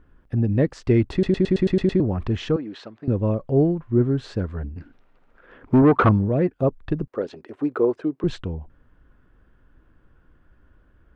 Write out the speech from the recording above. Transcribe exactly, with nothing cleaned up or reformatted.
And the next day, too, I want to show you something of our old River Severn. We will come right up to the present if we go through Bristol.